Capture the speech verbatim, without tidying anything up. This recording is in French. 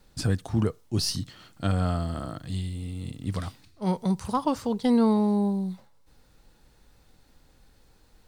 Ça va être cool aussi. Euh, et, et voilà. On, on pourra refourguer nos...